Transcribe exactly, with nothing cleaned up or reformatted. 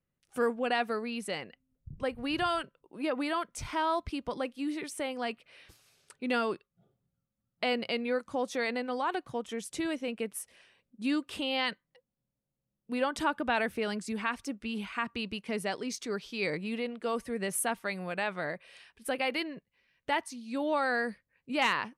for whatever reason. Like we don't, yeah, we don't tell people, like you're saying, like, you know, and in your culture and in a lot of cultures too, I think it's, you can't, we don't talk about our feelings. You have to be happy because at least you're here. You didn't go through this suffering, whatever. But it's like, I didn't, that's your, yeah,